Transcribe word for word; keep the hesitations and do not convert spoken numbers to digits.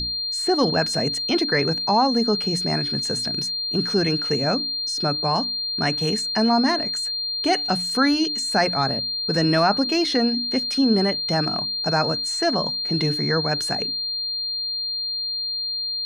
Civil websites integrate with all legal case management systems, including Clio, Smokeball, MyCase, and Lawmatics. Get a free site audit with a no-obligation fifteen-minute demo about what Civil can do for your website.